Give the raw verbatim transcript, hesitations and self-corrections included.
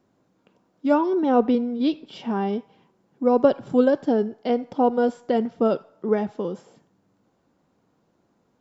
Yong Melvin Yik Chye Robert Fullerton and Thomas Stamford Raffles